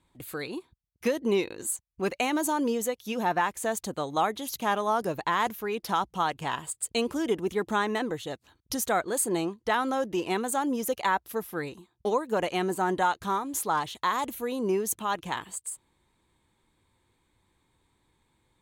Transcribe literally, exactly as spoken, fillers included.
Free? Good news. With Amazon Music, you have access to the largest catalog of ad-free top podcasts included with your Prime membership. To start listening, download the Amazon Music app for free or go to amazon.com slash ad-free news podcasts.